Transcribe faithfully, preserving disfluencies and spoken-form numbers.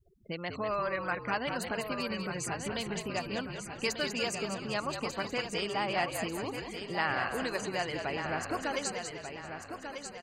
de mejor enmarcada, y nos parece bien interesante una investigación que estos días conocíamos por parte de la E H U, la Universidad del País Vasco.